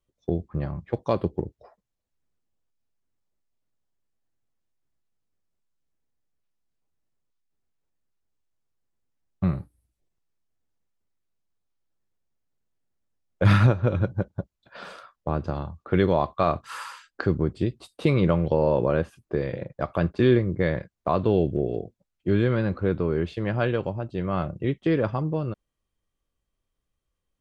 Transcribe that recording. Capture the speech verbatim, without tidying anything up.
그냥 효과도 그렇고. 음. 맞아. 그리고 아까 그 뭐지? 치팅 이런 거 말했을 때 약간 찔린 게 나도 뭐 요즘에는 그래도 열심히 하려고 하지만 일주일에 한 번은